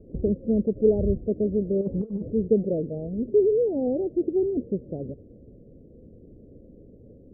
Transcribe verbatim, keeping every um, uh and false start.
Są swoją popularność po to, żeby zrobić coś dobrego. Myślę, że nie, raczej chyba nie przeszkadza.